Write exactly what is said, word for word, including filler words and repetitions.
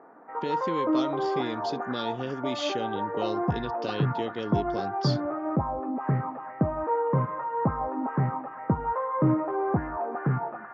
Beth yw ei barn chi am sut mae heddweision yn gweld unedau yn diogelu plant?